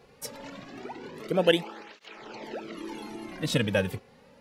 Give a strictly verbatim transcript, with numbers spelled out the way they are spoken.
Come on, buddy. It shouldn't be that difficult.